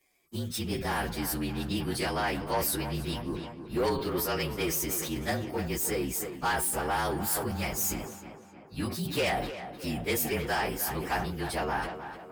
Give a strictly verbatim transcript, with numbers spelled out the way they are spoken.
Intimidardes o inimigo de Alá e vosso inimigo, e outros além desses que não conheceis, mas Alá os conhece. E o que quer que desvendais no caminho de Alá?